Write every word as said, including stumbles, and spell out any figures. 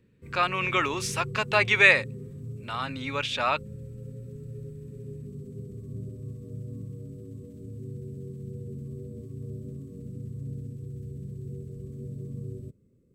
ಕಾನೂನುಗಳು ಸಖತ್ತಾಗಿವೆ. ನಾನ್ ಈ ವರ್ಷ